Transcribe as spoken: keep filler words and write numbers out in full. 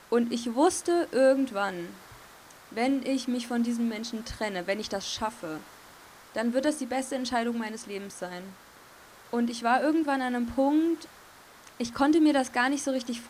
Und ich wusste irgendwann, wenn ich mich von diesem Menschen trenne, wenn ich das schaffe, dann wird das die beste Entscheidung meines Lebens sein. Und ich war irgendwann an einem Punkt, ich konnte mir das gar nicht so richtig